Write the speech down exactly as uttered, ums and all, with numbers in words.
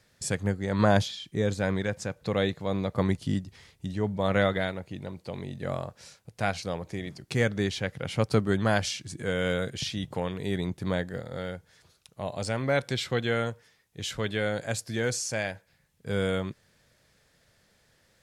Ezeknek ilyen más érzelmi receptoraik vannak, amik így, így jobban reagálnak, így nem tudom, így a, a társadalmat érintő kérdésekre, stb., hogy más ö, síkon érinti meg ö, a, az embert, és hogy, ö, és hogy ö, ezt ugye össze ö,